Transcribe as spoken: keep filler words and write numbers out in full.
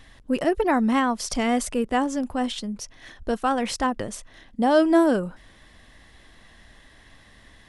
We opened our mouths to ask a thousand questions, but Father stopped us. No, no.